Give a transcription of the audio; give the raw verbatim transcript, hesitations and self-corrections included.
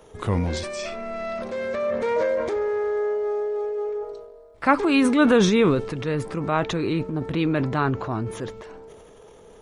Kao muzici. Kako izgleda život džez trubača i, na primjer, dan koncerta?